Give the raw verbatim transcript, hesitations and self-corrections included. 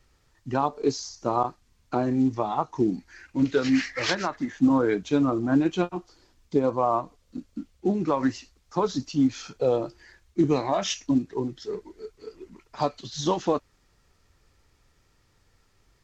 gab es da ein Vakuum. Und der relativ neue General Manager, der war unglaublich positiv äh, überrascht und, und äh, hat sofort